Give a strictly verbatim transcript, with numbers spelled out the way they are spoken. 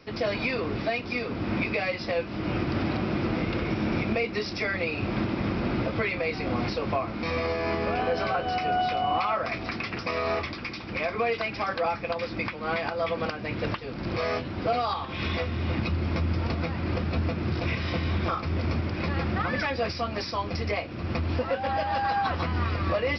To tell you, thank you. You guys have you made this journey a pretty amazing one so far. There's a lot to do, so all right. Yeah, everybody thanks Hard Rock and all those people, and I, I love them and I thank them too. Oh. Huh. How many times have I sung this song today? What is